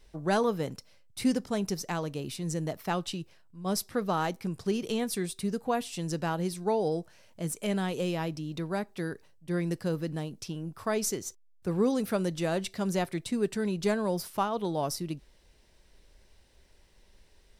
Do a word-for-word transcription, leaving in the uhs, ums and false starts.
relevant to the plaintiff's allegations and that Fauci must provide complete answers to the questions about his role as N I A I D director during the COVID nineteen crisis. The ruling from the judge comes after two attorney generals filed a lawsuit